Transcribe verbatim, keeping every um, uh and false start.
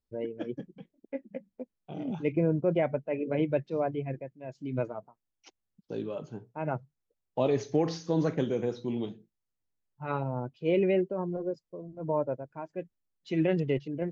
वही वही। हाँ, लेकिन उनको क्या पता कि वही बच्चों वाली हरकत में असली मजा था। सही बात है। है ना। और स्पोर्ट्स कौन सा खेलते थे स्कूल में? हाँ खेल वेल तो हम लोग के स्कूल में बहुत आता, खासकर चिल्ड्रंस डे। चिल्ड्रंस